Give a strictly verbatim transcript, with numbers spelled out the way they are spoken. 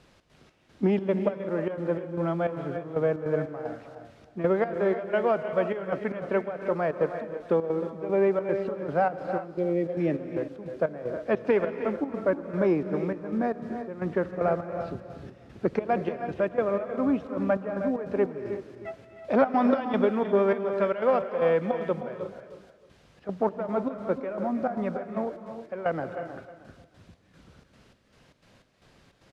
millequattrocento ventuno metri sul livello del mare. Navigando di Catracotta facevano fino a tre quattro metri, tutto, non vedeva nessuno sasso, non vedeva niente, tutta neve. E Stefano, ma pure per un mese, un mese e mezzo, se non circolava nessuno. Perché la gente faceva l'autovisto e mangiava due o tre mesi. E la montagna per noi dove viviamo a Catracotta è molto bella. Sopportiamo tutto perché la montagna per noi è la natura.